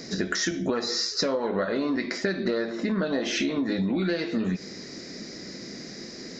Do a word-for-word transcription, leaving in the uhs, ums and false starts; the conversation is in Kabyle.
deg useggas setta u rebɛin deg taddart Timanacin deg lwilayat n Bgayet.